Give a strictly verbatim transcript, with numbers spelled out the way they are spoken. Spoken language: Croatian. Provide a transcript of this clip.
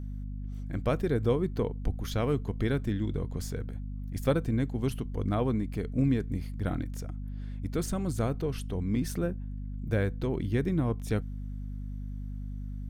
Empati redovito pokušavaju kopirati ljude oko sebe i stvarati neku vrstu pod navodnike umjetnih granica. I to samo zato što misle da je to jedina opcija